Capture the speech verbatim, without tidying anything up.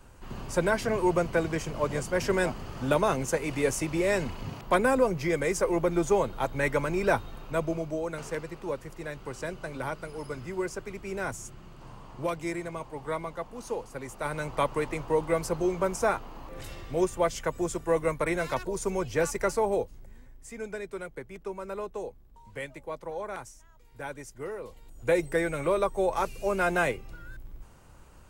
Sa National Urban Television Audience Measurement, lamang sa A B S C B N. Panalo ang G M A sa Urban Luzon at Mega Manila na bumubuo ng seventy-two at fifty-nine percent ng lahat ng urban viewers sa Pilipinas. Wagi rin ang mga programang Kapuso sa listahan ng top rating program sa buong bansa. Most watched Kapuso program pa rin ang Kapuso Mo, Jessica Soho. Sinundan ito ng Pepito Manaloto, twenty-four Oras, Daddy's Girl, Daig Kayo ng Lola Ko at O Nanay.